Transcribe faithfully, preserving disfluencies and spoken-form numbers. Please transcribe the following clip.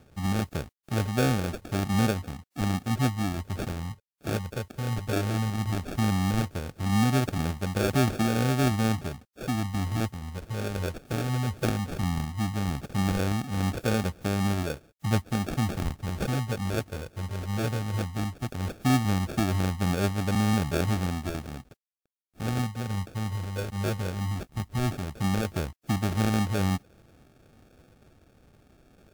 admitted that Bennett had met him in an interview with the film, that Bennett and his team Meta admitted to me that that is never wanted she would be happy that had a feminist fan team who wanted to marry and instead of family left. The film company has said that Meta and his Meta have been put in season to have been over the moon about his engagement. When he didn't tell her that Meta and his proposal to Meta, he was